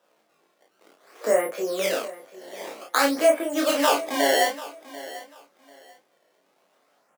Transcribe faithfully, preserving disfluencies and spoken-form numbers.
Thirty minutes. I'm guessing you would not know.